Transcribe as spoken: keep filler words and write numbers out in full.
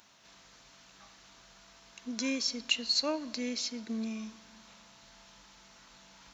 десять часов десять дней